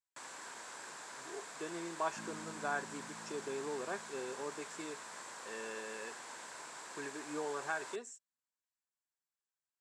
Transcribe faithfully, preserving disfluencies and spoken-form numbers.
Bu dönemin başkanının verdiği bütçeye dayalı olarak e, oradaki e, kulübe üye olan herkes